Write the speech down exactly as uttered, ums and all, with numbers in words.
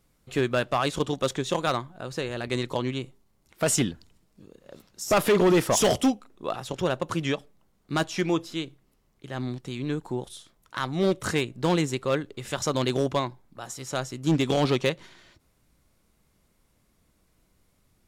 Que, bah, pareil, il se retrouve parce que si on regarde, hein, vous savez, elle a gagné le Cornulier. Facile. C'est... Pas fait gros d'efforts. Surtout, voilà, surtout, elle a pas pris dur. Mathieu Mottier, il a monté une course, à montrer dans les écoles et faire ça dans les groupes un. Bah, c'est ça, c'est digne des grands jockeys.